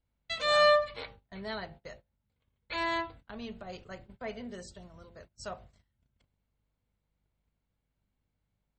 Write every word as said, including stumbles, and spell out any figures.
Yeah. And then I bit. I mean, bite, like bite into the string a little bit. So